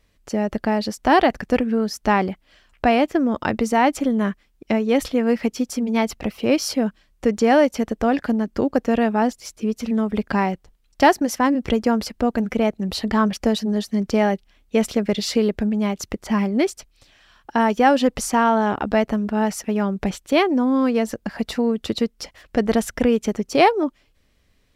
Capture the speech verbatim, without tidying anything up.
такая же старая, от которой вы устали. Поэтому обязательно, если вы хотите менять профессию, то делайте это только на ту, которая вас действительно увлекает. Сейчас мы с вами пройдемся по конкретным шагам, что же нужно делать, если вы решили поменять специальность. Я уже писала об этом в своем посте, но я хочу чуть-чуть подраскрыть эту тему